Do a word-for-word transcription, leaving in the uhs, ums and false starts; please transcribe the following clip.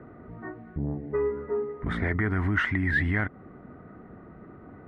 После обеда вышли из Яр...